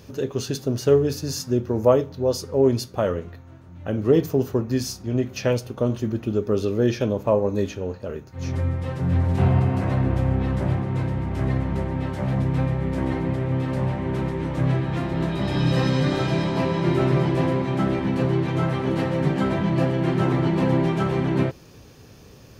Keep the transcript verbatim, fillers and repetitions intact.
The ecosystem services they provide was awe-inspiring. I'm grateful for this unique chance to contribute to the preservation of our natural heritage.